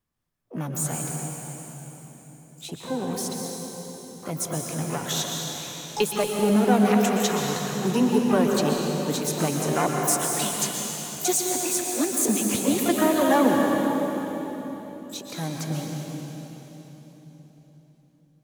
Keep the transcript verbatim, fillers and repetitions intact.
Mum said. She paused, then spoke in a rush. It's that you're not our natural child. We didn't give birth to you, which explains a lot. Stop it. Just for this once, Mick, leave the girl alone. She turned to me.